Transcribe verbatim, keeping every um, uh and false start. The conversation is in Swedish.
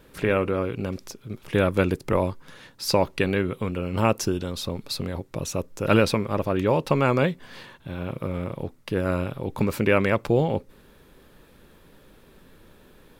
Flera, du har nämnt flera väldigt bra saker nu under den här tiden som, som jag hoppas att, eller som i alla fall jag tar med mig eh, och, eh, och kommer fundera mer på. Och